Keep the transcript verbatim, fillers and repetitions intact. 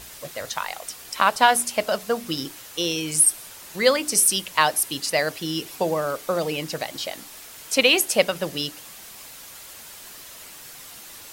with their child. Tata's tip of the week is really to seek out speech therapy for early intervention. Today's tip of the week